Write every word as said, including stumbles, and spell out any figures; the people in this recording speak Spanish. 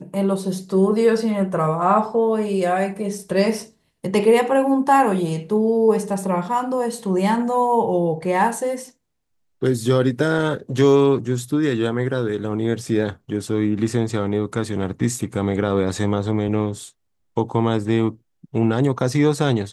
en los estudios y en el trabajo y ay, qué estrés. Eh, Te quería preguntar, oye, ¿tú estás trabajando, estudiando o qué haces? Pues yo ahorita, yo, yo estudié, yo ya me gradué de la universidad. Yo soy licenciado en educación artística. Me gradué hace más o menos poco más de un año, casi dos años.